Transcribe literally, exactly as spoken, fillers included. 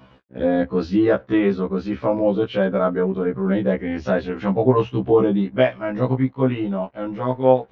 eh, così atteso, così famoso, eccetera, abbia avuto dei problemi tecnici. Sai, c'è un po' quello stupore di, beh, ma è un gioco piccolino, è un gioco